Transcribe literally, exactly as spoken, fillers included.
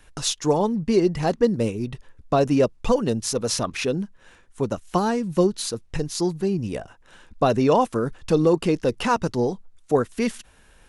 A strong bid had been made by the opponents of assumption for the five votes of Pennsylvania, by the offer to locate the capital for fifty